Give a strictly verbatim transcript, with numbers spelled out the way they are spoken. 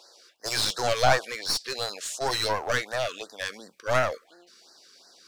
Niggas is doing life. Niggas is still in the four yard right now looking at me proud.